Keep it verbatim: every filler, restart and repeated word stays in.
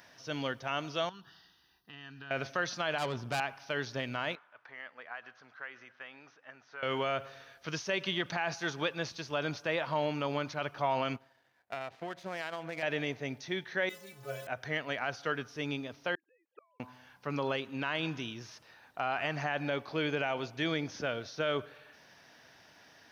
similar time zone. And uh, the first night I was back Thursday night, apparently I did some crazy things. And so uh, for the sake of your pastor's witness, just let him stay at home. No one try to call him. Uh, fortunately, I don't think I did anything too crazy, but apparently I started singing a Thursday song from the late nineties uh, and had no clue that I was doing so. So